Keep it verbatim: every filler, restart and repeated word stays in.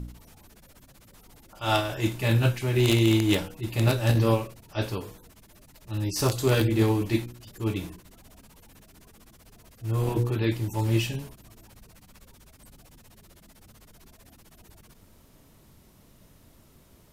uh, it cannot really, yeah, it cannot handle at all. Only software video decoding. No codec information.